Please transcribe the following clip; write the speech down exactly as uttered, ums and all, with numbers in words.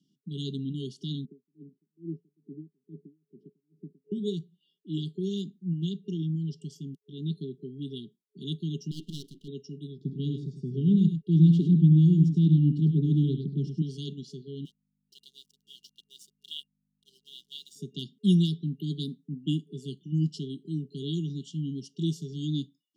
naredimo novi stadion koji će biti bolje, što biti biti tako četrdeset druge i ako ja napravim ono što sam prije nekoliko videa rekao da ću napraviti kada ću odigrati dvadeset sezona, to znači da bi na ovom stadionu treba da odigrati baš tu zadnju sezonu i nakon toga bi zaključili ovu karijeru, znači imamo još tri sezone